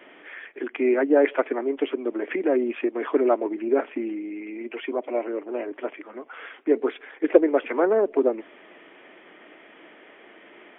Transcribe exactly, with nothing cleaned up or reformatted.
el que haya estacionamientos en doble fila y se mejore la movilidad y, y nos sirva para reordenar el tráfico, ¿no? Bien, pues esta misma semana puedo